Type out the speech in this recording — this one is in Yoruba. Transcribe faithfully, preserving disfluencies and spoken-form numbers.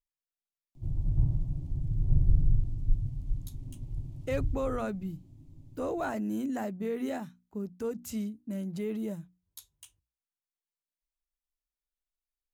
Epo rọ̀bì tó wà ní Liberia kò tó ti Nàìjíríà.